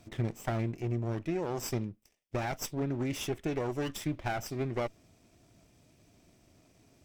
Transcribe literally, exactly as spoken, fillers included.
couldn't find any more deals, and that's when we shifted over to passive investing.